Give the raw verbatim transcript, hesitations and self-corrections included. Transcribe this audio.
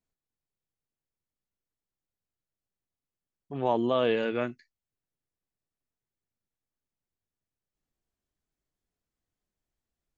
Vallahi ya ben